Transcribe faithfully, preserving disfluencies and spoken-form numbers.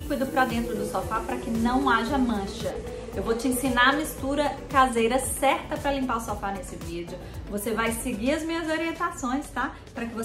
líquido para dentro do sofá para que não haja mancha. Eu vou te ensinar a mistura caseira certa para limpar o sofá nesse vídeo. Você vai seguir as minhas orientações, tá? Para que você